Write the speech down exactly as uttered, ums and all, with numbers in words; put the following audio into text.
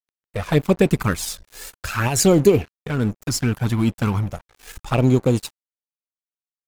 hypotheticals, 가설들이라는 뜻을 가지고 있다고 합니다. 발음 교육까지